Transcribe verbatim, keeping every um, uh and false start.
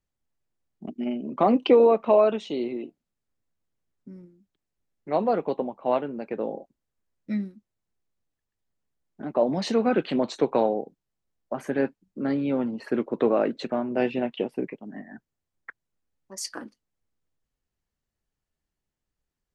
うん、環境は変わるし、うん。頑張ることも変わるんだけど、うん。なんか面白がる気持ちとかを忘れないようにすることが一番大事な気がするけどね。確かに。